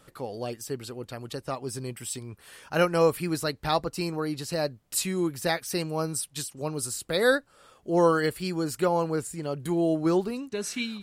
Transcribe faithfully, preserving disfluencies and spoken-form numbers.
lightsabers at one time, which I thought was an interesting. I don't know if he was like Palpatine, where he just had two exact same ones, just one was a spare, or if he was going with, you know, dual wielding. Does he